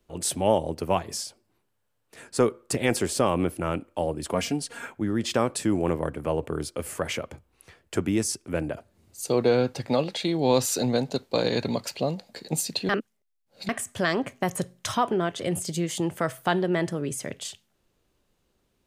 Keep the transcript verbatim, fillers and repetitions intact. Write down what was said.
small device. So to answer some, if not all of these questions, we reached out to one of our developers of FreshUp, Tobias Wende. So the technology was invented by the Max Planck Institute. Um, Max Planck, that's a top-notch institution for fundamental research.